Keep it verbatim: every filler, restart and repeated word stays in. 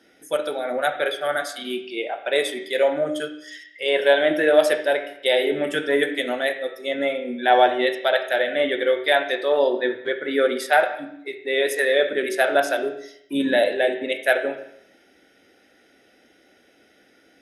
fuerte con algunas personas y que aprecio y quiero mucho, eh, realmente debo aceptar que hay muchos de ellos que no, no tienen la validez para estar en ello. Creo que ante todo debe priorizar, debe, se debe priorizar la salud y la, la, el bienestar de un